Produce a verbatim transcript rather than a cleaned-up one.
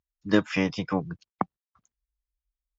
der Fertigung.